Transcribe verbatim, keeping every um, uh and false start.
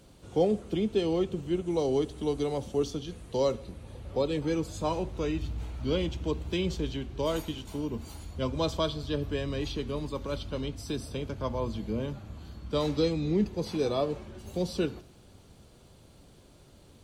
com trinta e oito vírgula oito quilograma-força de torque. Podem ver o salto aí de ganho de potência, de torque, de tudo. Em algumas faixas de R P M aí chegamos a praticamente sessenta cavalos de ganho. Então é um ganho muito considerável, com certeza.